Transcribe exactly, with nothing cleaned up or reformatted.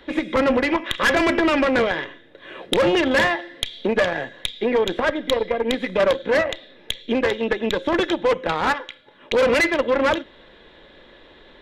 பண்ண முடியுமோ அதை மட்டும் நான் பண்ணுவேன். ஒண்ணு இல்ல, இந்த இங்க ஒரு சாகித்யா இருக்காரு, மியூசிக் டைரக்டர். இந்த இந்த சொடுக்கு போட்டா ஒரு மனிதனுக்கு ஒரு நாள்